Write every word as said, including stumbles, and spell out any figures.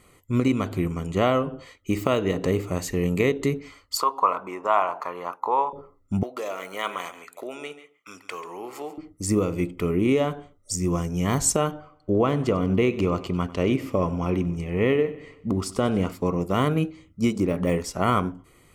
Mlima Kilimanjaro, hifadhi ya taifa ya Serengeti, soko la bidhaa la Kariakoo, mbuga ya wanyama ya Mikumi, mto Ruvu, ziwa Victoria, ziwa Nyasa, uwanja wa ndege wa kimataifa wa Mwalimu Nyerere, bustani ya Forodhani, jiji la Dar es Salaam